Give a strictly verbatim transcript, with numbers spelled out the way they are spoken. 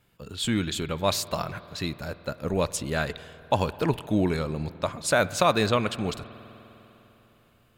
syyllisyyden vastaan siitä, että Ruotsi jäi. Pahoittelut kuulijoille, mutta sääntö saatiin se onneksi muistettua.